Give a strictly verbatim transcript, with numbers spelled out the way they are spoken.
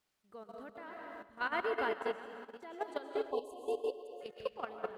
ଗନ୍ଧଟା ଭାରି ବାଜେ। ଚାଲ ଜଲ୍ଦି ପଇସା ଦେଇକି ଏଠୁ ପଳେଇବା।